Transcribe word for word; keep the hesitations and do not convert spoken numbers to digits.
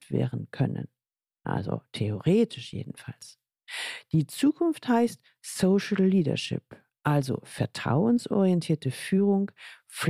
werden können. Also theoretisch jedenfalls. Die Zukunft heißt Social Leadership, also vertrauensorientierte Führung,